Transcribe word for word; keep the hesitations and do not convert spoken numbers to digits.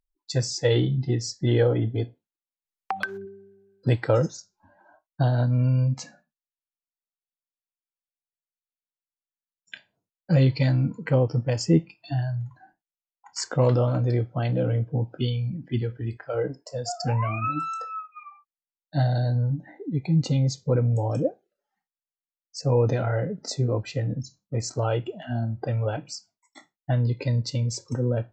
just say this video a bit flickers, and uh, you can go to basic and scroll down until you find a removing video flicker. Just turn on it, and you can change for the mode. So there are two options, place like and time lapse, and you can change for the left